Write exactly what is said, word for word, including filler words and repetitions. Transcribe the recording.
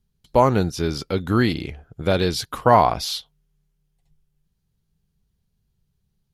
Respondents agree, that is, cross.